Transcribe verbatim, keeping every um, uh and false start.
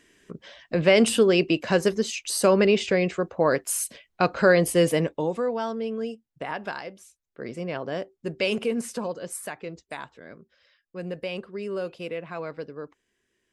Eventually, because of the sh- so many strange reports, occurrences, and overwhelmingly bad vibes, Breezy nailed it, the bank installed a second bathroom. When the bank relocated, however, the report